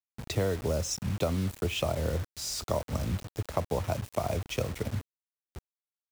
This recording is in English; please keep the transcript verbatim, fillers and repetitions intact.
Terregles, Dumfriesshire, Scotland. The couple had five children.